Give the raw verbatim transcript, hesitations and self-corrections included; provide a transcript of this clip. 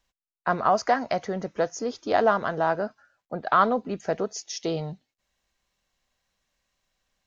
Am Ausgang ertönte plötzlich die Alarmanlage und Arno blieb verdutzt stehen.